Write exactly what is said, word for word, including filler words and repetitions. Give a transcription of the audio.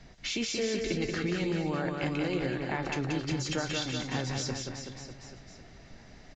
She served in the Korean War and later after Reconstruction as a